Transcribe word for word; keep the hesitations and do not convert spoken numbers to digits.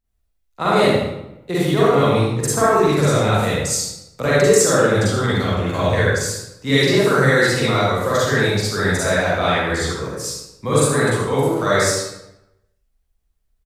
I'm in. If you don't know me, it's probably because I'm not famous. But I did start an grooming company called Harris. The idea for Harris came out of a frustrating experience I had buying razor blades. Most brands were overpriced,